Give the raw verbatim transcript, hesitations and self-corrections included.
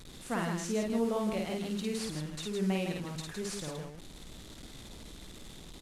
France, he had no longer any inducement to remain at Monte Cristo.